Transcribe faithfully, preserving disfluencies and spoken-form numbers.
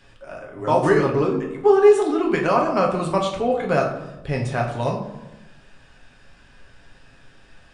Uh, Bolt from the blue? Well, it is a little bit. I don't know if there was much talk about pentathlon.